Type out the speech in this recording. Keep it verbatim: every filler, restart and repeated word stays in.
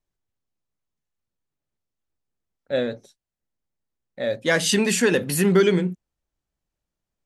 Evet. Evet. Ya şimdi şöyle bizim bölümün